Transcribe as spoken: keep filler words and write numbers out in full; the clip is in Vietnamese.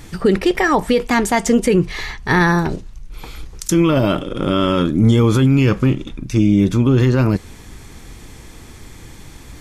khuyến khích các học viên tham gia chương trình? À... Tức là uh, nhiều doanh nghiệp ấy, thì chúng tôi thấy rằng là